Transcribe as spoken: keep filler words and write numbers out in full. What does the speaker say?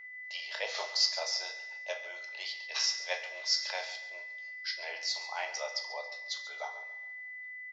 Die Rettungskasse ermöglicht es Rettungskräften, schnell zum Einsatzort zu gelangen.